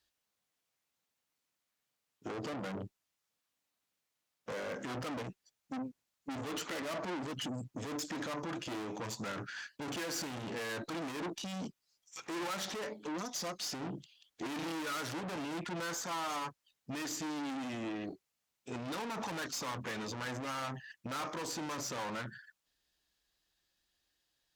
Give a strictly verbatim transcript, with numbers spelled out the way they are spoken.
Eu também. É, eu também. E vou te pegar por, vou te, vou te explicar por que eu considero. Porque assim, é, primeiro que eu acho que é, o WhatsApp sim, ele ajuda muito nessa, nesse, não na conexão apenas, mas na, na aproximação, né?